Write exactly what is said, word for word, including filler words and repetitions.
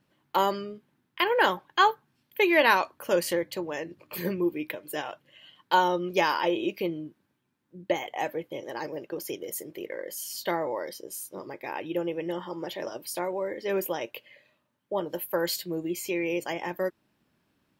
Um, I don't know. I'll figure it out closer to when the movie comes out. Um, yeah, I you can bet everything that I'm going to go see this in theaters. Star Wars is, oh my god, you don't even know how much I love Star Wars. It was like one of the first movie series I ever